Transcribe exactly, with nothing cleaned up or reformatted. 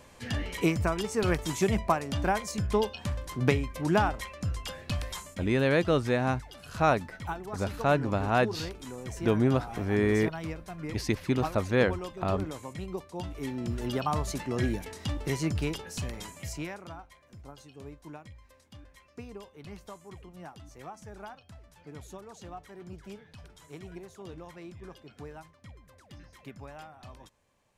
establece restricciones para el tránsito vehicular. חלילה לרגל זה החג, זה החג והאג' דומים ויש אפילו חבר. Pero en esta oportunidad se va a cerrar, pero solo se va a permitir el ingreso de los vehículos que puedan, que puedan